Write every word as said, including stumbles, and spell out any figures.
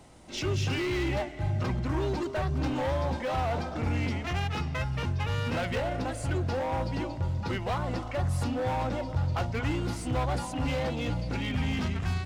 Чужие друг другу так много открыт. Наверное, с любовью бывает, как с морем, отлив снова сменит прилив.